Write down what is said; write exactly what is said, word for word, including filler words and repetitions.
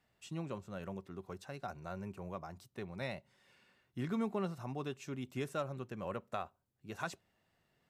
신용 점수나 이런 것들도 거의 차이가 안 나는 경우가 많기 때문에 일 금융권에서 담보대출이 디에스알 한도 때문에 어렵다. 이게 사십